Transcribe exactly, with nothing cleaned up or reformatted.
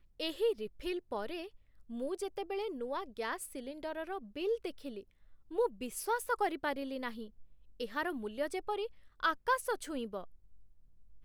ଏହି ରିଫିଲ୍ ପରେ ମୁଁ ଯେତେବେଳେ ନୂଆ ଗ୍ୟାସ୍ ସିଲିଣ୍ଡରର ବିଲ୍ ଦେଖିଲି, ମୁଁ ବିଶ୍ୱାସ କରିପାରିଲି ନାହିଁ। ଏହାର ମୂଲ୍ୟ ଯେପରି ଆକାଶ ଛୁଇଁବ!